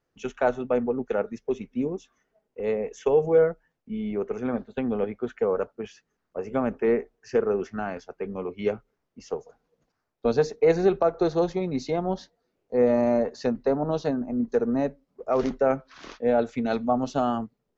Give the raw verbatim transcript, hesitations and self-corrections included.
muchos casos va a involucrar dispositivos, eh, software y otros elementos tecnológicos que ahora pues básicamente se reducen a eso, a tecnología y software. Entonces ese es el pacto de socio, iniciemos, eh, sentémonos en, en internet, ahorita eh, al final vamos a